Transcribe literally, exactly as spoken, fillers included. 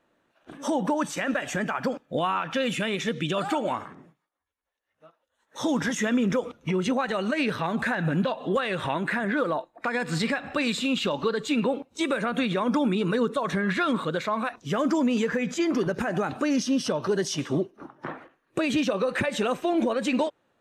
后勾前摆拳打中，哇，这一拳也是比较重啊。后直拳命中，有句话叫内行看门道，外行看热闹。大家仔细看背心小哥的进攻，基本上对杨忠明没有造成任何的伤害。杨忠明也可以精准的判断背心小哥的企图。背心小哥开启了疯狂的进攻，